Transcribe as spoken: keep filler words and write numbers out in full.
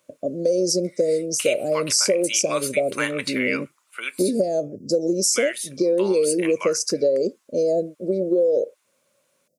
amazing things Keep that I am so excited about interviewing. Fruits, we have Delisa Gary with us today, and we will